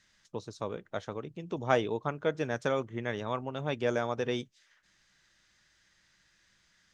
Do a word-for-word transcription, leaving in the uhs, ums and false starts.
Process হবে আশা করি। কিন্তু ভাই ওখানকার যে ন্যাচারাল গ্রিনারি, আমার মনে হয় গেলে আমাদের এই